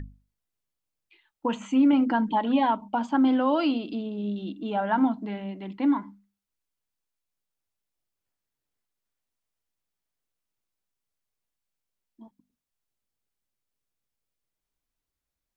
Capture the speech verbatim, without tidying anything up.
Pues sí, me encantaría. Pásamelo y, y- y hablamos de- del tema.